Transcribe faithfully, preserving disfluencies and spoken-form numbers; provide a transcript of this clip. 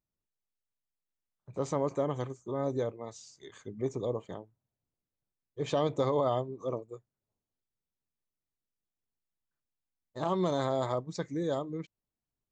انت اصلا قلت انا فكرت تقول انا دي ارناس، يخرب بيت القرف يا عم. ايش يا عم انت هو يا عم القرف ده. يا عم انا ه- هبوسك ليه يا عم؟ امشي.